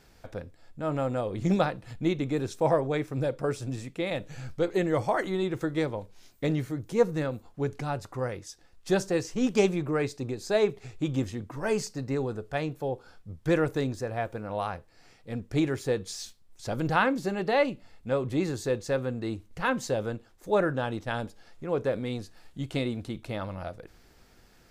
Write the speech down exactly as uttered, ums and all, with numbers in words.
happen. No, no, no. You might need to get as far away from that person as you can. But in your heart, you need to forgive them. And you forgive them with God's grace. Just as He gave you grace to get saved, He gives you grace to deal with the painful, bitter things that happen in life. And Peter said, seven times in a day? No, Jesus said seventy times seven, four hundred ninety times. You know what that means? You can't even keep count of it.